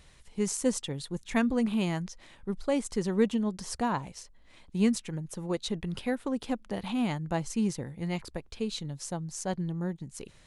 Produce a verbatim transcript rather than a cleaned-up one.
His sisters, with trembling hands, replaced his original disguise, the instruments of which had been carefully kept at hand by Caesar in expectation of some sudden emergency.